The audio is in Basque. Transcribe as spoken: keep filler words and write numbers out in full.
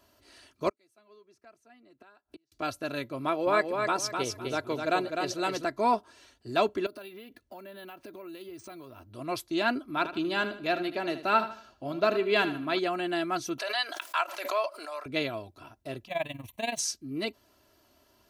Gorka izango du Bizkartzain eta Izpasterreko magoak Baske udako Gran Slametako lau pilotaririk onenen arteko lehia izango da. Donostian, Markinan, Gernikan eta Hondarribian maila onena eman zutenen arteko norgehiagoka. Erkearen ustez, nek